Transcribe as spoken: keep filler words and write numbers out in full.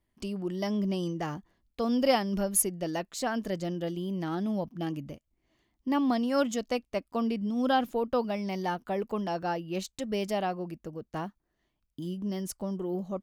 T ಉಲ್ಲಂಘ್ನೆಯಿಂದ ತೊಂದ್ರೆ ಅನ್ಭವ್ಸಿದ್ದ ಲಕ್ಷಾಂತ್ರ ಜನ್ರಲ್ಲಿ ನಾನೂ ಒಬ್ನಾಗಿದ್ದೆ. ನಮ್ ಮನೆಯೋರ್ ಜೊತೆಗ್ ತೆಕ್ಕೊಂಡಿದ್ ನೂರಾರ್ ಫೋಟೋಗಳ್ನೆಲ್ಲ ಕಳ್ಕೊಂಡಾಗ ಎಷ್ಟ್ ಬೇಜಾರಾಗೋಗಿತ್ತು ಗೊತ್ತಾ? ಈಗ್ ನೆನ್ಸ್ಕೊಂಡ್ರೂ ಹೊಟ್ಟೆ